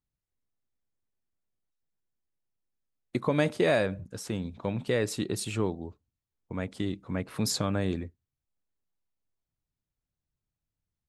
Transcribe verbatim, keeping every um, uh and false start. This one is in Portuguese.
E como é que é, assim, como que é esse, esse jogo? Como é que, como é que funciona ele?